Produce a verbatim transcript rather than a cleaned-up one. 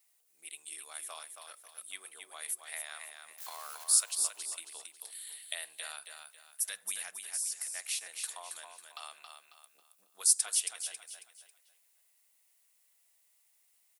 meeting you. I thought uh, you and your wife, Pam, are such lovely people, and uh, that we had this connection in common um, was touching. And then,